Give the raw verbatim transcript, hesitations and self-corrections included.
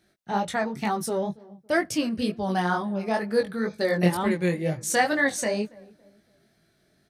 uh, tribal council. thirteen people now. We got a good group there now. That's pretty big, yeah. Seven are safe.